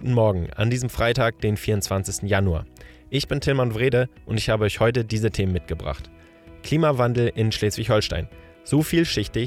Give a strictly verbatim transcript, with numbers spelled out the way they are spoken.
Guten Morgen an diesem Freitag, den vierundzwanzigsten Januar. Ich bin Tilman Wrede und ich habe euch heute diese Themen mitgebracht. Klimawandel in Schleswig-Holstein. So vielschichtig,